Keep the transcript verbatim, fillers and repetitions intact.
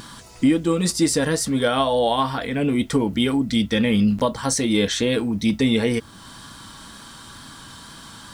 iyo doonistiisa rasmiga ah oo ah inaanu Itoobiya u diidanayn bad hase yeeshee uu diidan yahay